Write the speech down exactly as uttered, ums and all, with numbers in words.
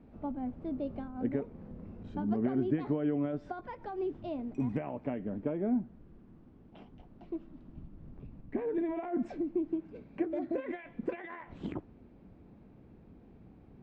Papa heeft de dikke handen. Ik heb... Papa maar weer eens dik hoor jongens. Papa kan niet in. Echt? Wel, kijk er, kijk er. Kijk er niet meer uit. Ik heb het trekken, trekken.